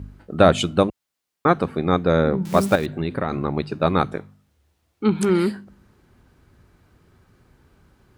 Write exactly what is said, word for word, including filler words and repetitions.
Да, что-то давно донатов, и надо угу. поставить на экран нам эти донаты. Угу.